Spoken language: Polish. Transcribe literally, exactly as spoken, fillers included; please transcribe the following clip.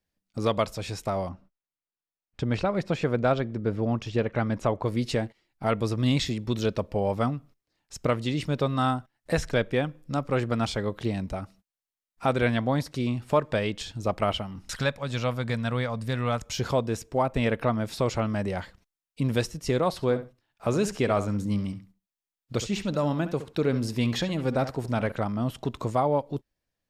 Zobacz, co się stało. Czy myślałeś, co się wydarzy, gdyby wyłączyć reklamy całkowicie albo zmniejszyć budżet o połowę? Sprawdziliśmy to na e-sklepie na prośbę naszego klienta. Adrian Jabłoński, four page, zapraszam. Sklep odzieżowy generuje od wielu lat przychody z płatnej reklamy w social mediach. Inwestycje rosły, a zyski razem z nimi. Doszliśmy do momentu, w którym zwiększenie wydatków na reklamę skutkowało